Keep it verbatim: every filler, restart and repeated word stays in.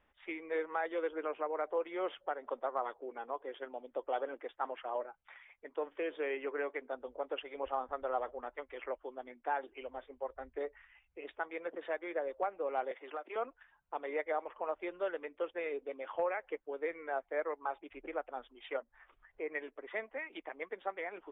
sin desmayo desde los laboratorios para encontrar la vacuna, ¿no? Que es el momento clave en el que estamos ahora. Entonces, eh, yo creo que en tanto en cuanto seguimos avanzando en la vacunación, que es lo fundamental y lo más importante, es también necesario ir adecuando la legislación a medida que vamos conociendo elementos de, de mejora que pueden hacer más difícil la transmisión. En el presente y también pensando ya en el futuro,